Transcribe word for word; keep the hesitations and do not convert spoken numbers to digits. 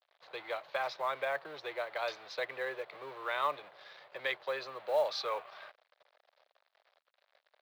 They got fast linebackers. They got guys in the secondary that can move around and, and make plays on the ball. So